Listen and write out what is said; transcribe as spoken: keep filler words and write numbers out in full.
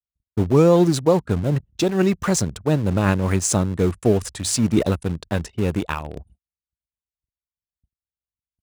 The world is welcome and generally present when the man or his son go forth to see the elephant and hear the owl.